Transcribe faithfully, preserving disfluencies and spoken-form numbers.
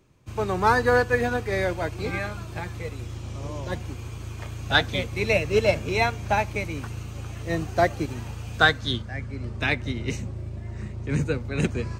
Pues nomás yo le estoy diciendo que aquí. Ian Takeri. Oh. Taki. Taki. Dile, dile. Ian Takeri. En Takeri. Taki. Takeri. Taki. ¿Quién está? Espérate.